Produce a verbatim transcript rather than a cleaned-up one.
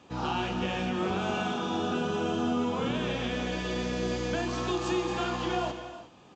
I can run away. Mensen, tot ziens, dankjewel.